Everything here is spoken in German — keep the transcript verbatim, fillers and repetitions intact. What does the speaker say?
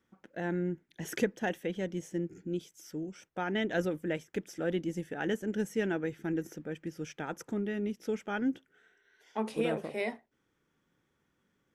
Ähm, es gibt halt Fächer, die sind nicht so spannend. Also vielleicht gibt es Leute, die sich für alles interessieren, aber ich fand jetzt zum Beispiel so Staatskunde nicht so spannend. Okay, Oder okay.